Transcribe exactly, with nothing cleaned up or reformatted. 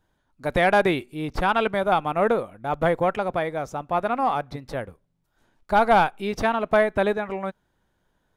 గతేడాది ఈ ఛానల్ మీద మనోడు డెబ్బై కోట్లకు పైగా సంపాదనను ఆర్జించాడు. కాగా ఈ ఛానల్పై తల్లిదండ్రులను